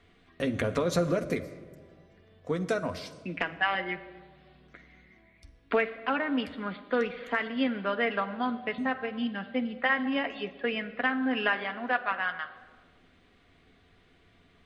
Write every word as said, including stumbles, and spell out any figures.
Encantado de saludarte. Cuéntanos. Encantada yo. Pues ahora mismo estoy saliendo de los montes Apeninos en Italia y estoy entrando en la llanura padana.